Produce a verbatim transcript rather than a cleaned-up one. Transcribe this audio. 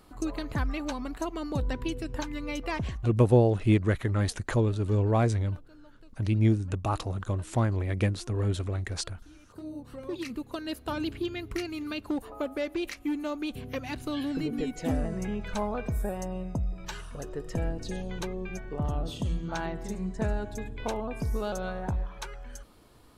Above all, he had recognised the colours of Earl Risingham, and he knew that the battle had gone finally against the Rose of Lancaster. But baby, you know me, I'm absolutely neat.